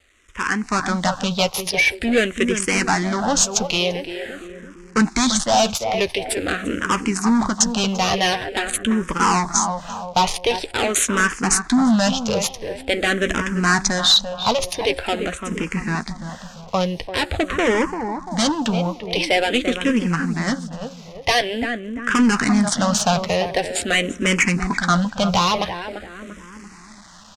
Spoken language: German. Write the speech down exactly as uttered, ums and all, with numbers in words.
Verantwortung dafür jetzt zu spüren, für dich selber loszugehen und dich selbst glücklich zu machen, auf die Suche zu gehen danach, was du brauchst, was dich ausmacht, was du möchtest, denn dann wird automatisch alles zu dir kommen, was zu dir gehört. Und apropos, wenn du dich selber richtig glücklich machen willst, dann komm doch in den Flow Circle, das ist mein Mentoring-Programm, denn da